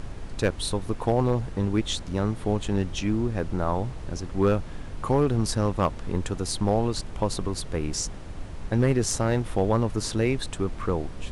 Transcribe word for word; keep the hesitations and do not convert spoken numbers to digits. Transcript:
depths of the corner in which the unfortunate Jew had now, as it were, coiled himself up into the smallest possible space, and made a sign for one of the slaves to approach.